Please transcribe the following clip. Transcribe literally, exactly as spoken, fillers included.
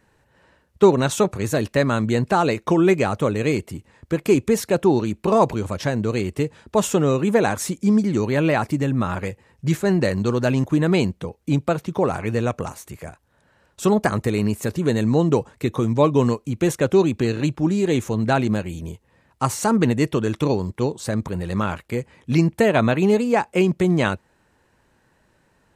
Torna a sorpresa il tema ambientale collegato alle reti, perché i pescatori, proprio facendo rete, possono rivelarsi i migliori alleati del mare, difendendolo dall'inquinamento, in particolare della plastica. Sono tante le iniziative nel mondo che coinvolgono i pescatori per ripulire i fondali marini. A San Benedetto del Tronto, sempre nelle Marche, l'intera marineria è impegnata